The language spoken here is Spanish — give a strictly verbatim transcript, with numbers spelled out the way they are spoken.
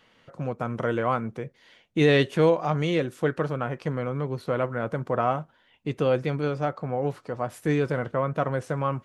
como tan relevante. Y de hecho, a mí él fue el personaje que menos me gustó de la primera temporada. Y todo el tiempo yo estaba como, uff, qué fastidio tener que aguantarme este man